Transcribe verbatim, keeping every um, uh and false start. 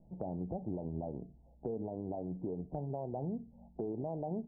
cảm giác lành lạnh, từ lành lạnh chuyển sang lo lắng, từ lo lắng